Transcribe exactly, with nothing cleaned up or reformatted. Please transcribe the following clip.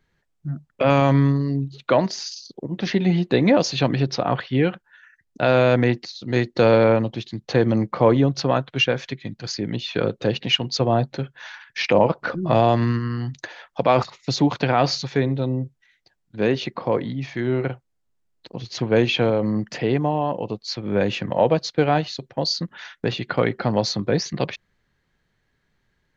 Ja. Ähm, ganz unterschiedliche Dinge. Also ich habe mich jetzt auch hier äh, mit, mit äh, natürlich den Themen K I und so weiter beschäftigt, interessiert mich äh, technisch und so weiter stark. Hm. Ähm, habe auch versucht herauszufinden, welche K I für oder zu welchem Thema oder zu welchem Arbeitsbereich so passen. Welche K I kann was am besten? Da habe ich